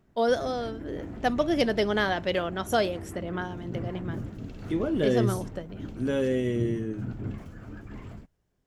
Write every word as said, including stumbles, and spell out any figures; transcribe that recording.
O, o- tampoco es que no tengo nada, pero no soy extremadamente carismática. Igual la Eso de, me gustaría. la de